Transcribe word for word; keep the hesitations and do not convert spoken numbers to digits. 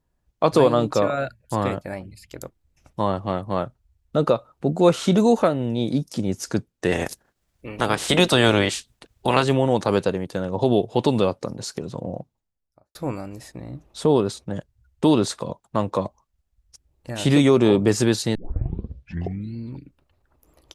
あとは毎なんか、日は作れはてないんですけど。い、はい、はい、はい。なんか、僕は昼ご飯に一気に作って、なんかうん。昼と夜一緒同じものを食べたりみたいなのがほぼ、ほとんどだったんですけれども。そうなんですね。そうですね。どうですかなんか、いや、昼夜結構、別々に。うーん。